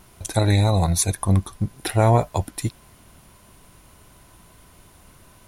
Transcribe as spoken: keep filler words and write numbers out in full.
materialon, sed kun kontraŭa optiko.